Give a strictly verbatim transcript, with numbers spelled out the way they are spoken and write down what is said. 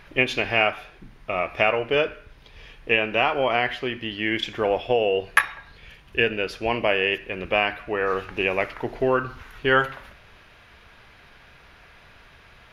inch and a half uh, paddle bit, and that will actually be used to drill a hole in this one by eight in the back where the electrical cord here.